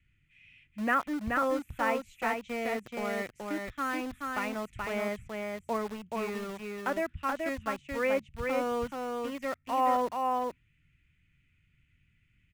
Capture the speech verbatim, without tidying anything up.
mountain pose, side stretches, or, or supine spinal twist, twist, or we do, or we do other postures, other postures like bridge, bridge pose. pose. These are all, all